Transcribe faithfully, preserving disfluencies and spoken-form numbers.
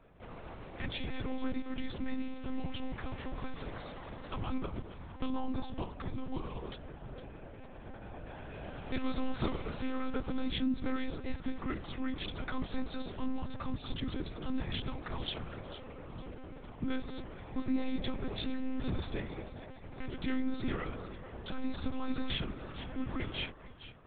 and she had already produced many immortal cultural classics, among them The Longest Book in the World. It was also at this era that the nation's various ethnic groups reached a consensus on what constituted a national culture. This was the age of the Qing dynasty, and during this era, Chinese civilization would reach